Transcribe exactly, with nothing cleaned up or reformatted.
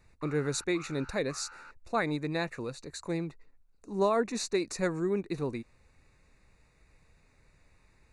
Under Vespasian and Titus, Pliny the naturalist exclaimed, "Large estates have ruined Italy."